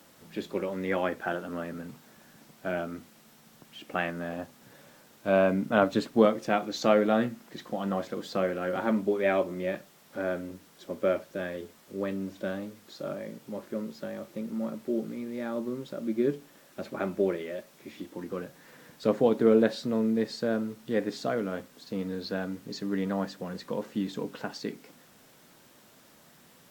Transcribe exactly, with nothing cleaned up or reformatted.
I've just got it on the iPad at the moment, um, just playing there. Um, and I've just worked out the solo, it's quite a nice little solo. I haven't bought the album yet, um, it's my birthday Wednesday, so my fiance I think might have bought me the album, so that'd be good. That's why I haven't bought it yet, because she's probably got it. So I thought I'd do a lesson on this, um, yeah, this solo, seeing as um, it's a really nice one. It's got a few sort of classic